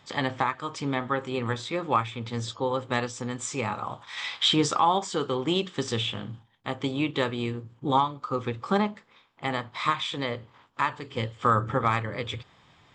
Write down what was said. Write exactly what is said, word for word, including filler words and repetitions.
and a faculty member at the University of Washington School of Medicine in Seattle. She is also the lead physician at the U W Long COVID Clinic and a passionate advocate for provider education.